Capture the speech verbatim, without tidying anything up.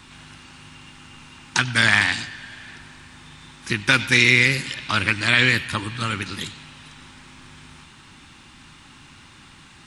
அந்த திட்டத்தையே அவர்கள் நிறைவேற்ற முன்வரவில்லை.